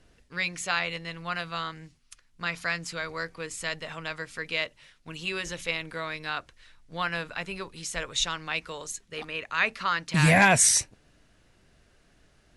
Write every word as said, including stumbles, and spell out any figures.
ringside, and then one of um my friends who I work with said that he'll never forget when he was a fan growing up. One of I think it, he said it was Shawn Michaels. They made eye contact. Yes.